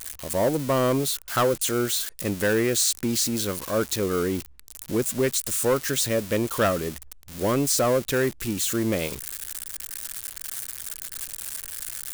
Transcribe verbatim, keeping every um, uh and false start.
of all the bombs, howitzers, and various species of artillery with which the fortress had been crowded, one solitary piece remained.